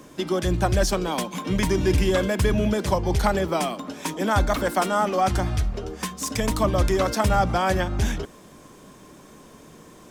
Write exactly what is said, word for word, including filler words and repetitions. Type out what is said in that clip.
The God International, Mbi the Ligi, maybe Mume Kobo Carnival. In a gafe fanalo aka, skin color, your chana banya.